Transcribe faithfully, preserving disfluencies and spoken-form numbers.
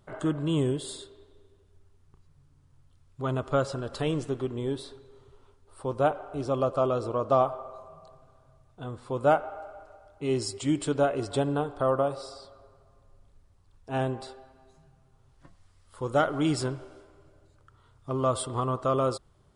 good news, when a person attains the good news, for that is Allah Ta'ala's rada, and for that is, due to that is Jannah, paradise, and for that reason Allah Subhanahu wa Ta'ala's